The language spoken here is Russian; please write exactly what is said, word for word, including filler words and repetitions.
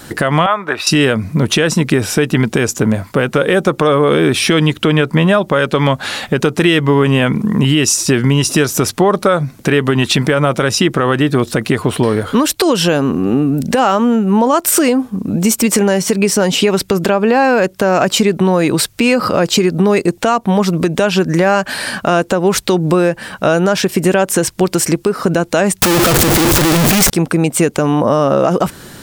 команды, все участники с этими тестами. Поэтому это еще никто не отменял, поэтому это требование есть в Министерстве спорта, требование чемпионата России проводить вот в таких условиях. Ну что же, да, молодцы. Действительно, Сергей Александрович, я вас поздравляю. Это очередной успех, очередной этап, может быть, даже для того, чтобы наша Федерация спорта слепых ходатайствовала как-то перед Олимпийским комитетом